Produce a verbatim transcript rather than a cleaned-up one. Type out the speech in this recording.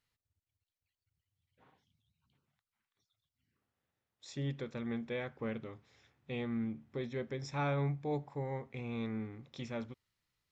Sí, totalmente de acuerdo. Em, pues yo he pensado un poco en quizás